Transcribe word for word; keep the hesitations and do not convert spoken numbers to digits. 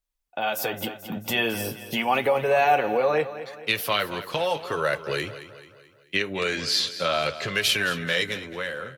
Uh, so do, does, do you want to go into that, or Willie? If I recall correctly, it was uh, Commissioner Megan Ware